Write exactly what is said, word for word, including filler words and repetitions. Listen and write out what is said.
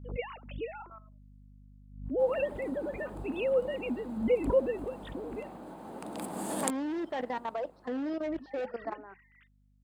छलनी कर जाना भाई, छलनी में भी छेद कर जाना।